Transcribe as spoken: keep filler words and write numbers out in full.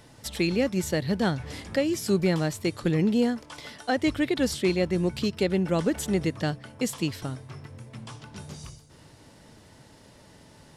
Australia ਦੀ ਸਰਹੱਦਾਂ ਕਈ ਸੂਬਿਆਂ ਵਾਸਤੇ ਖੁੱਲ੍ਹਣਗੀਆਂ ਅਤੇ ਕ੍ਰਿਕਟ ਆਸਟ੍ਰੇਲੀਆ ਦੇ ਮੁਖੀ ਕੇਵਿਨ ਰੌਬਰਟਸ ਨੇ ਦਿੱਤਾ ਇਸਤੀਫਾ।